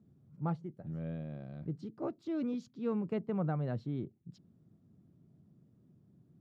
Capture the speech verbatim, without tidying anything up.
増していったんです。で自己中に意識を向けてもダメだし